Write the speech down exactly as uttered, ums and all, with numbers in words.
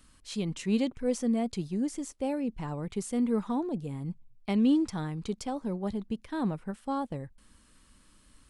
She entreated Percinet to use his fairy power to send her home again, and meantime to tell her what had become of her father.